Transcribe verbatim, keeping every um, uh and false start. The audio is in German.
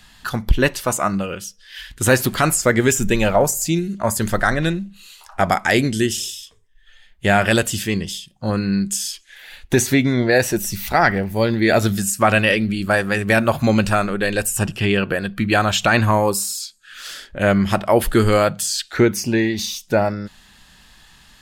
komplett was anderes. Das heißt, du kannst zwar gewisse Dinge rausziehen aus dem Vergangenen, aber eigentlich ja relativ wenig. Und deswegen wäre es jetzt die Frage, wollen wir, also es war dann ja irgendwie, weil, weil wer noch momentan oder in letzter Zeit die Karriere beendet? Bibiana Steinhaus ähm, hat aufgehört kürzlich, dann